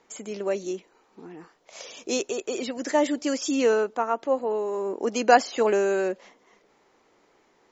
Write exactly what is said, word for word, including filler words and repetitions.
c'est des loyers. Voilà. Et, et, et je voudrais ajouter aussi euh, par rapport au, au débat sur le